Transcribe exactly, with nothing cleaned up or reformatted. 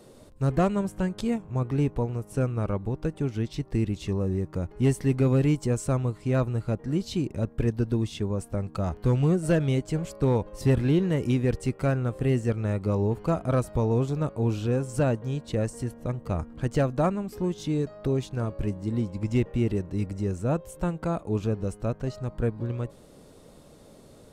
На данном станке могли полноценно работать уже четыре человека. Если говорить о самых явных отличиях от предыдущего станка, то мы заметим, что сверлильная и вертикально-фрезерная головка расположена уже в задней части станка. Хотя в данном случае точно определить, где перед и где зад станка уже достаточно проблематично.